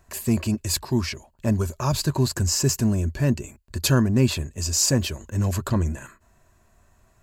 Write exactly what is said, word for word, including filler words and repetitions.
thinking is crucial, and with obstacles consistently impending, determination is essential in overcoming them.